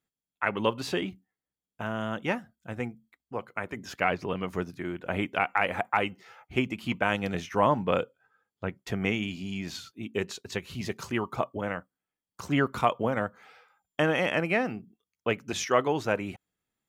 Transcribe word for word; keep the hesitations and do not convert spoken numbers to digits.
I would love to see. Uh, yeah, I think. Look, I think the sky's the limit for the dude. I hate. I I, I hate to keep banging his drum, but like to me, he's he, it's it's like he's a clear cut winner, clear cut winner. And and again, like the struggles that he